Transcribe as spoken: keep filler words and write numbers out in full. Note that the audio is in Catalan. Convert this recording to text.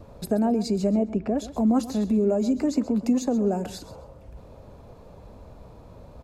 d'anàlisi genètiques o mostres biològiques i cultius cel·lulars.